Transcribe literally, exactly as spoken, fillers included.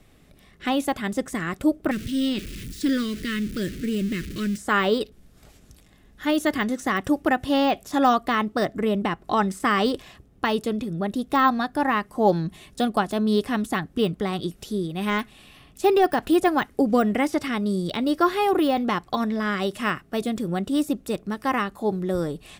ให้สถานศึกษาทุกประเภทชะลอการเปิดเรียนแบบออนไซต์ให้สถานศึกษาทุกประเภทชะลอการเปิดเรียนแบบออนไซต์ไปจนถึงวันที่เก้ามกราคมจนกว่าจะมีคำสั่งเปลี่ยนแปลงอีกทีนะคะเช่นเดียวกับที่จังหวัดอุบลราชธานีอันนี้ก็ให้เรียนแบบออนไลน์ค่ะไปจนถึงวันที่สิบเจ็ดมกราคมเลย